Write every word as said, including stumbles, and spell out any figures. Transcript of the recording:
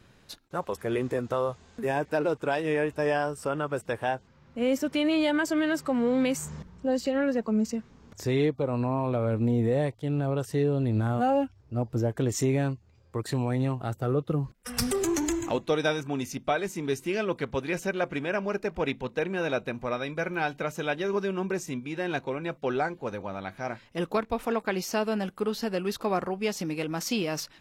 No, pues qué limpien todo. Ya está el otro año y ahorita ya son a festejar. Eso tiene ya más o menos como un mes. Lo hicieron los de comisión. Sí, pero no, la verdad, ni idea quién habrá sido ni nada. Nada. No, pues ya que le sigan. Próximo año, hasta el otro. Autoridades municipales investigan lo que podría ser la primera muerte por hipotermia de la temporada invernal tras el hallazgo de un hombre sin vida en la colonia Polanco de Guadalajara. El cuerpo fue localizado en el cruce de Luis Covarrubias y Miguel Macías.